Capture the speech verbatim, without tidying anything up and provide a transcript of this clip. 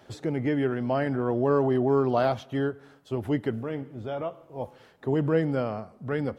Just going to give you a reminder of where we were last year. So if we could bring, is that up? Oh, can we bring the bring the